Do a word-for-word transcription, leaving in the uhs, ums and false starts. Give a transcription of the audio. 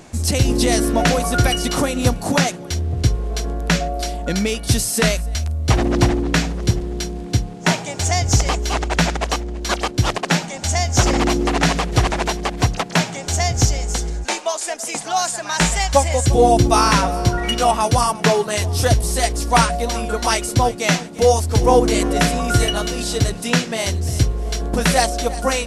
Contagious, my voice affects your cranium quick. It makes you sick. Like intention. Like intention. Like intentions. Leave most M Cs lost in my senses. Fuck a four five. You know how I'm rolling. Trip, sex, rockin', leave the mic smoking. Balls corroded, disease and unleashing the demons. Possess your brain.